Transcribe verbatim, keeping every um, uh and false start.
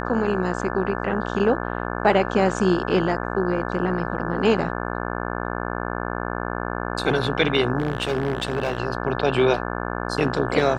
como el más seguro y tranquilo para que así él actúe de la mejor manera. Suena súper bien. Muchas, muchas gracias por tu ayuda. Siento que va a